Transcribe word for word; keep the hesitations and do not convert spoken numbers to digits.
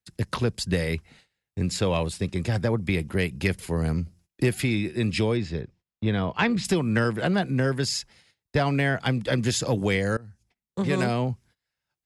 eclipse day. And so I was thinking, God, that would be a great gift for him if he enjoys it. You know, I'm still nervous. I'm not nervous down there. I'm I'm just aware, mm-hmm. you know.